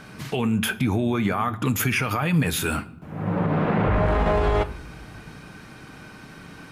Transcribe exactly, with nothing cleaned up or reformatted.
und die hohe Jagd- und Fischereimesse.